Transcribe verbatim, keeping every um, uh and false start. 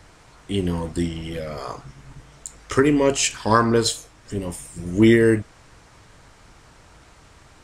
you know, the uh, pretty much harmless, you know, weird